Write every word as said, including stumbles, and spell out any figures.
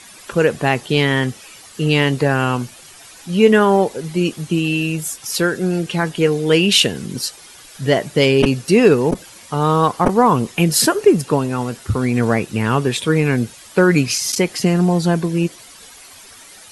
put it back in. And, um, you know, the, these certain calculations that they do uh, are wrong. And something's going on with Purina right now. There's three hundred thirty-six animals, I believe,